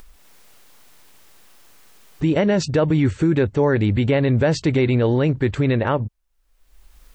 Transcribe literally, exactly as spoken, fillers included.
The N S W Food Authority began investigating a link between an outbreak